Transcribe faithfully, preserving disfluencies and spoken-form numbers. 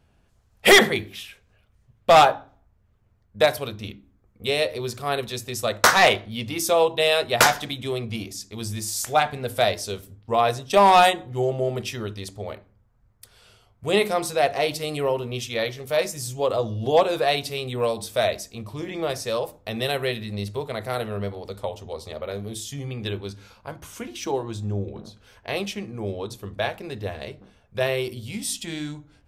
hippies. But that's what it did. Yeah, it was kind of just this like, hey, you're this old now, you have to be doing this. It was this slap in the face of rise and shine, you're more mature at this point. When it comes to that eighteen-year-old initiation phase, this is what a lot of eighteen-year-olds face, including myself, and then I read it in this book, and I can't even remember what the culture was now, but I'm assuming that it was, I'm pretty sure it was Nords. Ancient Nords from back in the day, they used to